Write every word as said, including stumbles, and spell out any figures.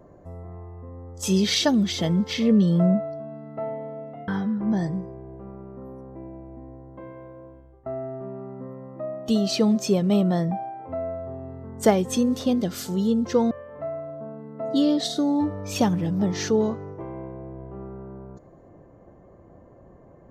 及圣神之名，阿们。弟兄姐妹们，在今天的福音中，耶稣向人们说：